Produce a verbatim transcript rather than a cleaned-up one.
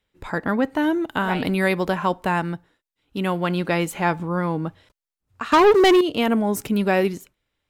partner with them um, right. and you're able to help them, you know, when you guys have room. How many animals can you guys